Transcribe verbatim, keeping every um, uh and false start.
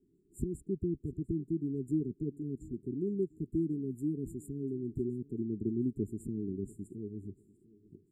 Vse skupaj pa potem tudi nadzira petlačni krmilnik, kateri nadzira sesalni ventilator in obremenitev sesalnega sistema.